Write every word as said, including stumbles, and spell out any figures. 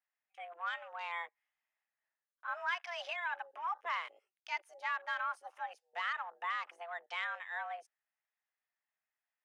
Okay, one where unlikely hero of the bullpen gets the job done. Also, the Phillies battled back as they were down early.